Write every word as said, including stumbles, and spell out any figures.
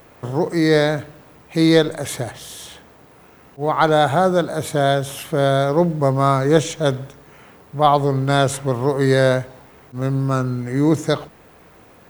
الرؤية هي الأساس، وعلى هذا الأساس فربما يشهد بعض الناس بالرؤية ممن يوثق